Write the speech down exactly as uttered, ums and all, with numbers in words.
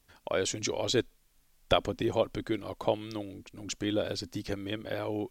Og jeg synes jo også, at der på det hold begynder at komme nogle, nogle spillere. Altså Dika Mem er jo